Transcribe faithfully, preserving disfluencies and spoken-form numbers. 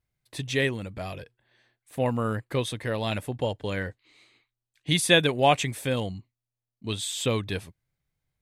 to Jalen about it, former Coastal Carolina football player. He said that watching film was so difficult.